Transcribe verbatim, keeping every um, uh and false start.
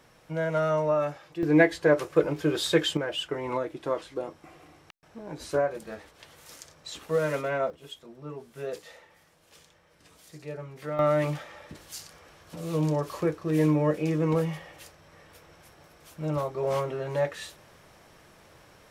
And then I'll uh, do the next step of putting them through the six mesh screen like he talks about. I decided to spread them out just a little bit to get them drying a little more quickly and more evenly. And then I'll go on to the next